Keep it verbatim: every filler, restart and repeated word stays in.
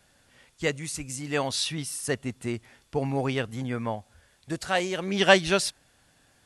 qui a dû s'exiler en Suisse cet été pour mourir dignement, de trahir Mireille Jospin,